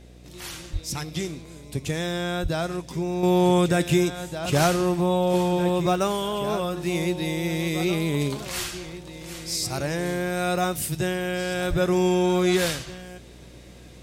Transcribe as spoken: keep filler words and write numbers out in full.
سنگین تو که در کودکی کرب و بلا دیدی، سر رفته به روی